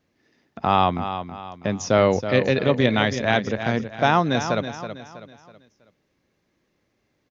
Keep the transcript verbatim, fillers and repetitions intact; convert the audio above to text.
Um, um, and so, so it, it'll be a nice ad, but if I had found this at a